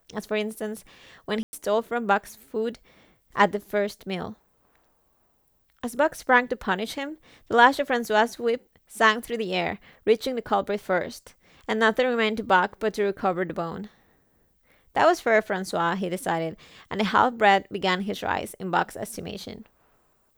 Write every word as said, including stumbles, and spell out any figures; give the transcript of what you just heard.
as for instance, when he stole from Buck's food at the first meal. As Buck sprang to punish him, the lash of Francois's whip sang through the air, reaching the culprit first, and nothing remained to Buck but to recover the bone. That was fair, Francois, he decided, and the half-breed began his rise in Buck's estimation.